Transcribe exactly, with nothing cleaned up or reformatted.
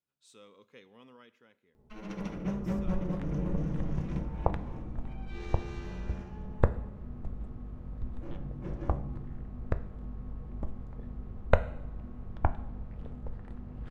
So, okay, we're on the right track here.